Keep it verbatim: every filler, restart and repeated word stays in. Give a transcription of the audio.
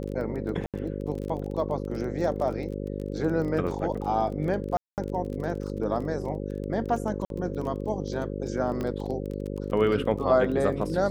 permis de conduire. Pourquoi? Parce que je vis à Paris, j'ai le métro à même pas cinquante mètres de la maison, même pas cinquante mètres de ma porte, j'ai un, j'ai un métro. Ah oui, oui, je comprends. Avec les infrastructures